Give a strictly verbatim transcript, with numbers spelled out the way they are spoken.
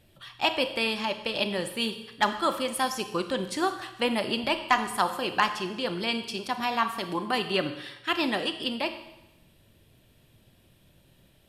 ép pê tê hay pê en giê đóng cửa phiên giao dịch cuối tuần trước, vê en Index tăng sáu phẩy ba chín điểm lên chín trăm hai mươi lăm phẩy bốn mươi bảy điểm, hát en ích Index